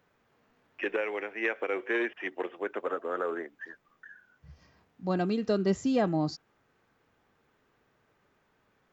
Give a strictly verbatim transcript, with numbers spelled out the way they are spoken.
¿Qué tal? Buenos días para ustedes y por supuesto para toda la audiencia. Bueno, Milton, decíamos...